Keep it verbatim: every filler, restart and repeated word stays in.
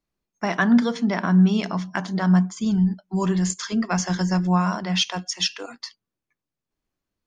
Bei Angriffen der Armee auf ad-Damazin wurde das Trinkwasserreservoir der Stadt zerstört.